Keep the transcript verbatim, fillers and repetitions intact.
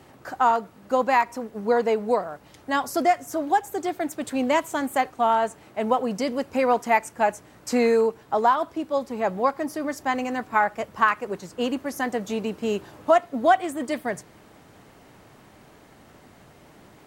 uh, go back to where they were. Now, so that so what's the difference between that sunset clause and what we did with payroll tax cuts to allow people to have more consumer spending in their pocket, pocket which is eighty percent of G D P? What what is the difference?